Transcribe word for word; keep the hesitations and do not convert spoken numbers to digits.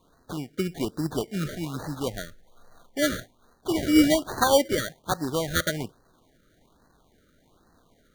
你读解读解意思意思就好。因为这个医生超屌，他比如说他帮你